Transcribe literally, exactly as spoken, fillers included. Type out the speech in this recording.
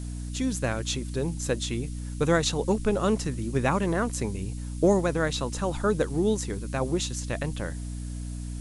Choose thou, chieftain, said she, whether I shall open unto thee without announcing thee, or whether I shall tell her that rules here that thou wishest to enter.